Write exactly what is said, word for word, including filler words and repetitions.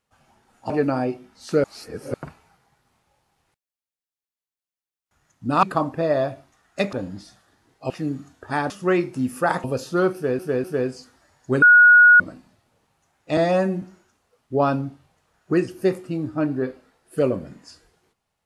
homogenized surface. Now compare equivalence of path rate diffraction of a surface with and one with fifteen hundred filaments.